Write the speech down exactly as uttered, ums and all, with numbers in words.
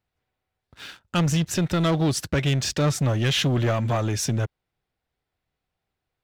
Am siebzehnten August beginnt das neue Schuljahr am Wallis in der